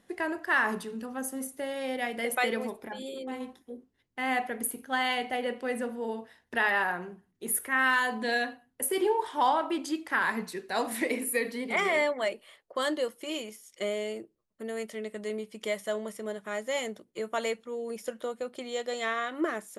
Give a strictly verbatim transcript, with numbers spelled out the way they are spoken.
ficar no cardio. Então eu faço esteira, aí da Você faz esteira eu um vou pra spinning. bike, é, pra bicicleta, aí depois eu vou pra escada. Seria um hobby de cardio, talvez, eu É, diria. ué. Quando eu fiz, é, quando eu entrei na academia e fiquei essa uma semana fazendo, eu falei pro instrutor que eu queria ganhar massa.